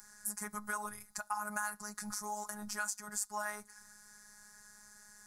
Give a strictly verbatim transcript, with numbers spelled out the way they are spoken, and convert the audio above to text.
The capability to automatically control and adjust your display